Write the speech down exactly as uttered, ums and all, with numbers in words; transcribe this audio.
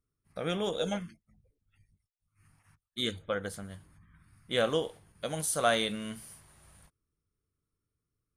Tapi lu emang iya pada dasarnya. Iya lu emang selain